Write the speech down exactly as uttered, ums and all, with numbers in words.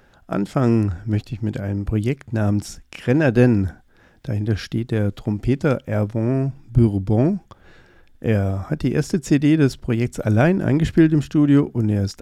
Anfangen möchte ich mit einem Projekt namens Grenadin. Dahinter steht der Trompeter Erwan Bourbon. Er hat die erste C D des Projekts allein eingespielt im Studio und er ist